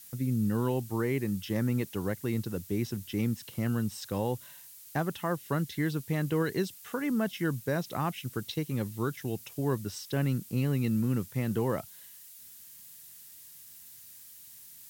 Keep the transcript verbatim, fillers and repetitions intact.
heavy neural braid and jamming it directly into the base of James Cameron's skull, Avatar Frontiers of Pandora is pretty much your best option for taking a virtual tour of the stunning alien moon of Pandora.